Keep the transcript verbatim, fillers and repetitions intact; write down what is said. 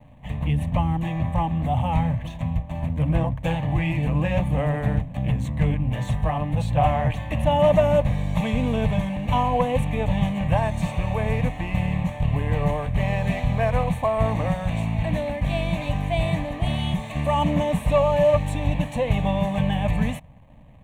is farming from the heart. The milk that we deliver is goodness from the start. It's all about clean living, always giving, that's the way to be. We're organic meadow farmers, an organic family. From the soil to the table and every